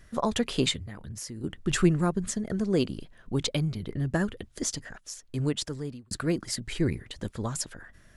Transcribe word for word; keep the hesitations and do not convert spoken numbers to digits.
An altercation now ensued between Robinson and the lady, which ended in a bout at fisticuffs, in which the lady was greatly superior to the philosopher.